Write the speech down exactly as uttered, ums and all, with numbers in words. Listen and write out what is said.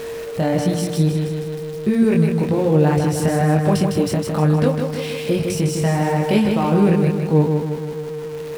siiski üürniku poole siis positiivselt kaldub, ehk siis kehva üürniku